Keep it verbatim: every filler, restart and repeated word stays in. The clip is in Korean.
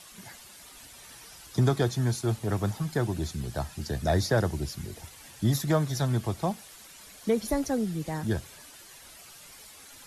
김덕기 아침 뉴스 여러분 함께하고 계십니다. 이제 날씨 알아보겠습니다. 이수경 기상 리포터. 네, 기상청입니다. 예.